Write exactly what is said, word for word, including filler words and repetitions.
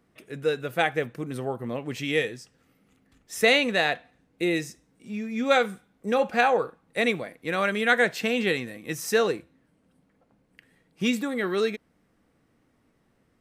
the, the fact that Putin is a war criminal, which he is, saying that is, you, you have no power anyway. You know what I mean? You're not going to change anything. It's silly. He's doing a really good